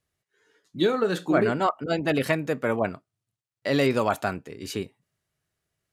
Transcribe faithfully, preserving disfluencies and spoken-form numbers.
Yo lo descubrí... Bueno, no, no inteligente, pero bueno, he leído bastante y sí.